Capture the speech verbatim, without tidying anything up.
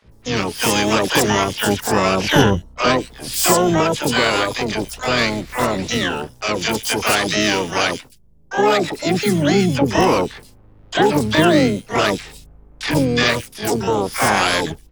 you know, playing like a monster squad. Like, so much of that I think is playing from here, of just this idea of like, like, if you read the book, there's a very, like, connectable side